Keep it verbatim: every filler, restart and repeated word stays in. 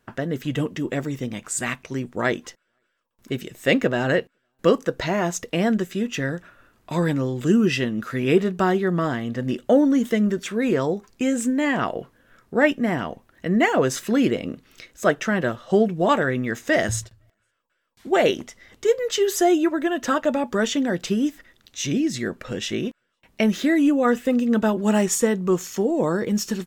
happen if you don't do everything exactly right. If you think about it, both the past and the future are an illusion created by your mind, and the only thing that's real is now, right now. And now is fleeting. It's like trying to hold water in your fist. Wait, didn't you say you were going to talk about brushing our teeth? Geez, you're pushy. And here you are thinking about what I said before instead of